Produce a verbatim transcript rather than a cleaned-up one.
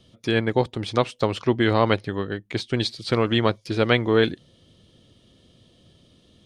enne kohtumisi napsutamas klubi ühe ametnikuga, kes tunnistas sõnul viimati see mängu